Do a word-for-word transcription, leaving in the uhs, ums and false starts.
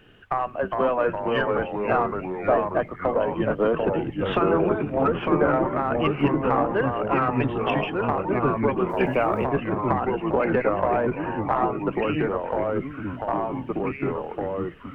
Um, as well as um, um, agricultural universities. So we work for our uh, Indian partners, um, institution partners, as well as with our industry partners to identify um, the few